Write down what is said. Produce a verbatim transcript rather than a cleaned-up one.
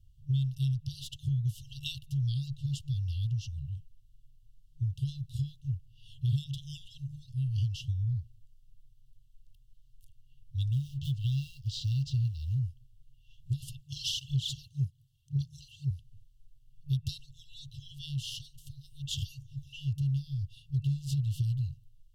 med en alabastkrukke fuld af ægte meget kostbar nardusolie. Hun drev krukken og hældte olien ud over hans hoved. Men nogen blev vrede og sagde til hinanden, hvorfor udslå sådan med olien? Og denne olie kunne være solgt for over tre hundrede denarer og givet til de fattige.